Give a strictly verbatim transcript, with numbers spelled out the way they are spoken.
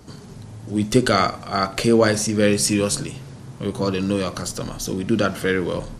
we take our, our K Y C very seriously. We call it Know Your Customer. So we do that very well.